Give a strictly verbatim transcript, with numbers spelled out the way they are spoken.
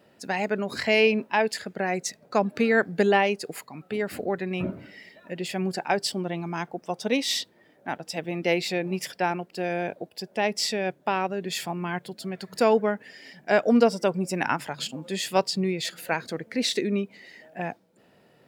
Wij hebben nog geen uitgebreid kampeerbeleid of kampeerverordening. Uh, dus we moeten uitzonderingen maken op wat er is. Nou, dat hebben we in deze niet gedaan op de, op de tijdspaden, dus van maart tot en met oktober. Uh, omdat het ook niet in de aanvraag stond. Dus wat nu is gevraagd door de ChristenUnie... Uh,